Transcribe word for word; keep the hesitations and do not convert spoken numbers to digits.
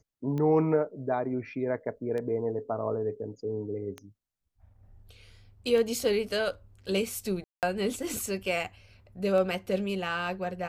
non da riuscire a capire bene le parole delle canzoni inglesi. Io di solito le studio, nel senso che devo mettermi là a guardare